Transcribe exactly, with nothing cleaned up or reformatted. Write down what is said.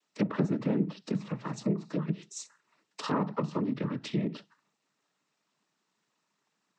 Der Präsident des Verfassungsgerichts trat auf Solidarität